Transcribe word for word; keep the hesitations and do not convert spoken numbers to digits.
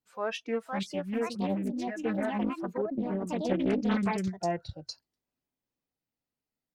Vorstil von Zivil- oder Militärbehörden verboten wäre, verliert man den Beitritt.